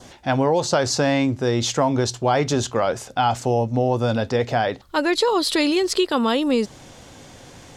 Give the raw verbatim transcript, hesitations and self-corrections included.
And we're also seeing the strongest wages growth uh, for more than a decade. अगरचे Australians की कमाई में